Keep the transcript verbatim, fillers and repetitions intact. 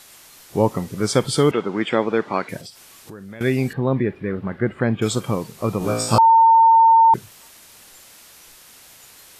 Welcome to this episode of the We Travel There podcast. We're in Medellin, Colombia today with my good friend Joseph Hogue of the Let's Talk.